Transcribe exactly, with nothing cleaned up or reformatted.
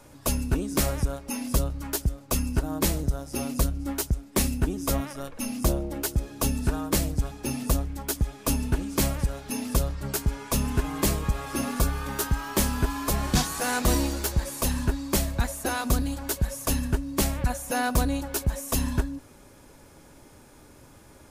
Mi za za za za mi za za za mi za za za za mi za za mi za za za. Asa money, asa asa money, asa asa money.